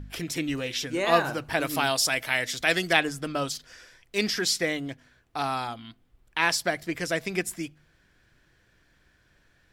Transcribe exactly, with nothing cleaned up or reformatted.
continuation yeah. of the pedophile mm-hmm. psychiatrist. I think that is the most interesting um, aspect, because I think it's the